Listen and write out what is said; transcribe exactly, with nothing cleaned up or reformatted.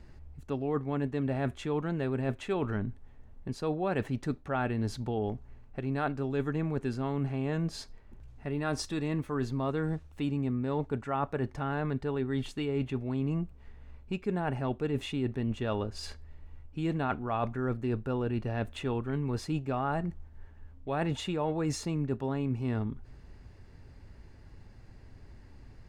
If the Lord wanted them to have children, they would have children. And so what if he took pride in his bull? Had he not delivered him with his own hands? Had he not stood in for his mother, feeding him milk a drop at a time until he reached the age of weaning? He could not help it if she had been jealous. He had not robbed her of the ability to have children. Was he God? Why did she always seem to blame him?